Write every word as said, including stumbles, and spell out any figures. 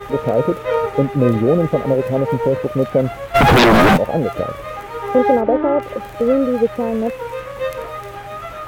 geschaltet und Millionen von amerikanischen Facebook-Nutzern auch angezeigt. Und genau deshalb stehen die sozialen Netzwerke